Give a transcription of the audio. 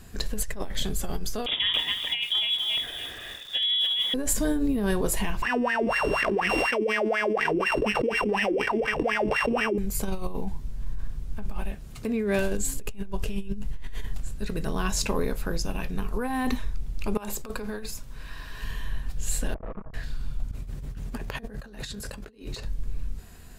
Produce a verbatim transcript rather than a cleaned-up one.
to this collection, so I'm so... This one, you know, it was half. And so I bought it. Benny Rose, The Cannibal King. So it'll be the last story of hers that I've not read, or the last book of hers. So my Piper collection's complete.